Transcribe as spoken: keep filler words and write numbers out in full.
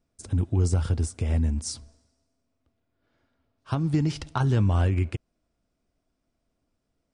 ist eine Ursache des Gähnens. Haben wir nicht alle mal gegähnt?